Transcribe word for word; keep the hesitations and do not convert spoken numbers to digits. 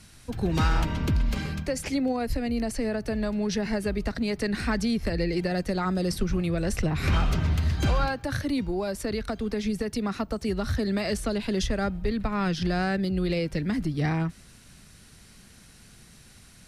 حكومة. تسليم ثمانين سيارة مجهزة بتقنية حديثة للإدارة العامة للسجون والإصلاح. وتخريب وسرقة تجهيزات محطة ضخ الماء الصالح للشراب بالبعاجلة من ولاية المهدية.